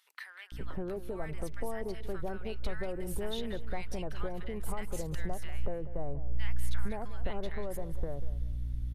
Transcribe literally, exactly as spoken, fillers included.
The curriculum for Ford is presented for voting during the session of granting confidence next Thursday. Next article of interest.